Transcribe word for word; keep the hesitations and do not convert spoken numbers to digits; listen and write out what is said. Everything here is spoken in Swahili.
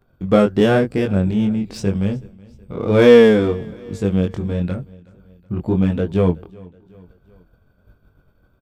birthday yake na nini tuseme wewe useme tumeenda ulikuwa umeenda job